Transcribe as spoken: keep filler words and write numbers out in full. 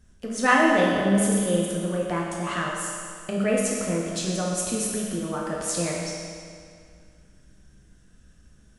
It was rather late when Missus Hayes led the way back to the house, and Grace declared that she was almost too sleepy to walk upstairs.